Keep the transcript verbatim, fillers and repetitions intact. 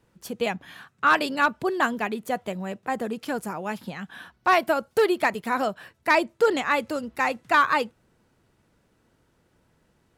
七点，阿玲啊，本人甲你接电话，拜托你扣查我行，拜托对你家己较好，该顿的爱顿，该加爱。